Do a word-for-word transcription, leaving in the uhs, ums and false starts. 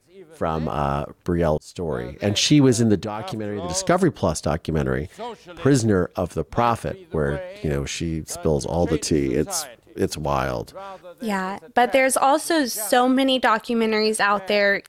from uh, Brielle's story. And she was in the documentary, the Discovery Plus documentary, Prisoner of the Prophet, where, you know, she spills all the tea. It's it's wild. Yeah, but there's also so many documentaries out there.